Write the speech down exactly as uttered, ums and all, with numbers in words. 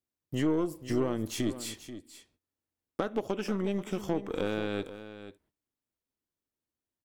یوز جورانچیچ. بعد با خودشون میگن که خب